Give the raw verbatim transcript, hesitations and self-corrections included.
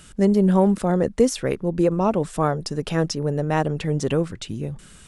Linden Home Farm at this rate will be a model farm to the county when the madam turns it over to you.